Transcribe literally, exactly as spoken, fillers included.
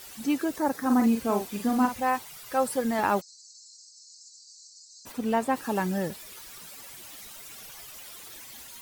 दि गोथार खामानिफ्राव बिगोमाफ्रा गावसोरनो आव खुरला जाखालाङो।